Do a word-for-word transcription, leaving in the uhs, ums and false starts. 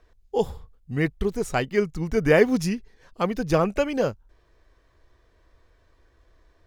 ওঃ, মেট্রোতে সাইকেল তুলতে দেয় বুঝি? আমি তো জানতামই না।